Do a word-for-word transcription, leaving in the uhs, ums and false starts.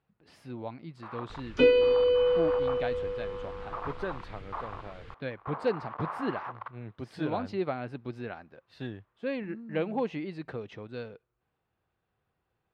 死亡一直都是不应该存在的状态，不正常的状态。对，不正常，不自然。嗯，不自然。死亡其实反而是不自然的。是。所以人或许一直渴求着